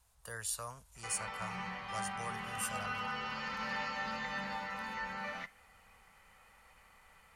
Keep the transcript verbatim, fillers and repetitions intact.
Their son, Issachar, was born in Saralim.